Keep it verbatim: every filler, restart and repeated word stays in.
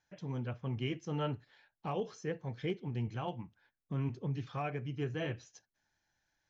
davon geht, sondern auch sehr konkret um den Glauben und um die Frage, wie wir selbst